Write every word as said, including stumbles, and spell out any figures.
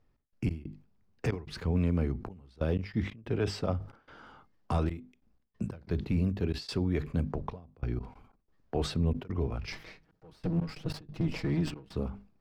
i Evropska unija imaju puno zajedničkih interesa, ali dakle, ti interesi se uvijek ne poklapaju, posebno trgovački, posebno što se tiče izvoza.